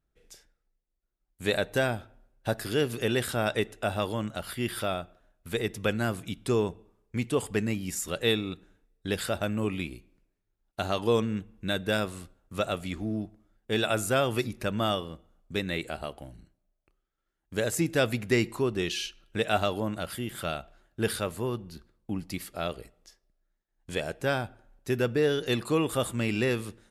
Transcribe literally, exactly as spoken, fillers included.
ואתה הקרב אליך את אהרון אחיך ואת בניו איתו מתוך בני ישראל לכהנו לי. אהרון, נדב ואביהו, אלעזר ואיתמר בני אהרון. ועשית בגדי קודש לאהרון אחיך לכבוד ולתפארת. ואתה תדבר אל כל חכמי לב